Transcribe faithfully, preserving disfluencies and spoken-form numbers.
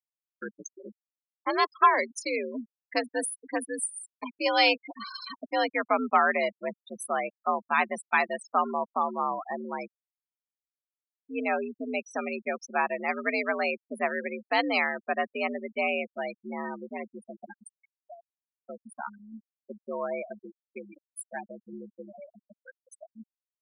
And that's hard too, because this, because this, I feel like, I feel like you're bombarded with just like, oh, buy this, buy this, FOMO, FOMO, and like, you know, you can make so many jokes about it, and everybody relates because everybody's been there. But at the end of the day, it's like, nah, we gotta do something else. Focus on the joy of the experience rather than the joy of the purchasing.